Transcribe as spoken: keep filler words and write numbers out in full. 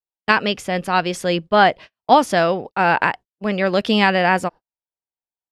that makes sense, obviously. But also, uh, when you're looking at it as a